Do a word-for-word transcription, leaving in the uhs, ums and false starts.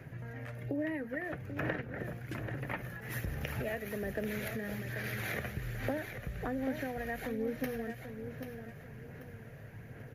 What I rip, what I rip. Yeah, I did my thumbnails now. But I'm gonna show what I got from Ruth.